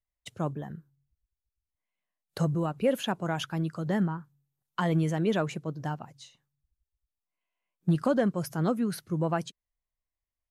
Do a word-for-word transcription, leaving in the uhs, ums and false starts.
problem. To była pierwsza porażka Nikodema, ale nie zamierzał się poddawać. Nikodem postanowił spróbować